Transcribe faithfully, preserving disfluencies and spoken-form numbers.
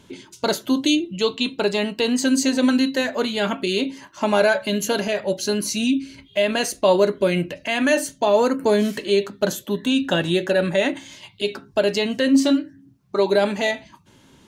प्रस्तुति जो कि प्रेजेंट टेंस से संबंधित है, और यहाँ पे हमारा आंसर है option C M S power point. M S power point एक प्रस्तुति कार्यक्रम है, एक प्रेजेंटेशन प्रोग्राम है